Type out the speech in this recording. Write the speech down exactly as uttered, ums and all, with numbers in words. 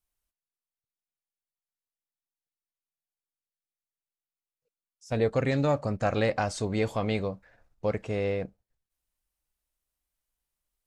Salió corriendo a contarle a su viejo amigo, porque